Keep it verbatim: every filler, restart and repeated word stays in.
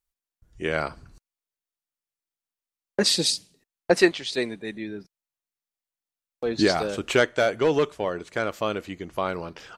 Yeah. That's just, that's interesting that they do this. Yeah, a... so check that. Go look for it. It's kind of fun if you can find one.